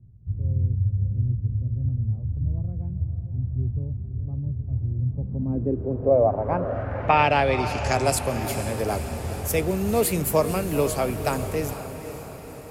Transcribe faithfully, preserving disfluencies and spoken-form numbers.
En el sector denominado como Barragán, incluso vamos a subir un poco más del punto de Barragán para verificar las condiciones del agua. Según nos informan los habitantes